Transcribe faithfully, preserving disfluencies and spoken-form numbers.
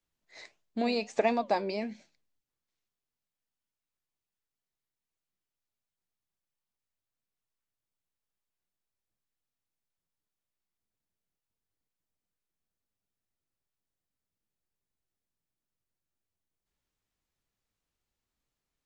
Muy extremo también.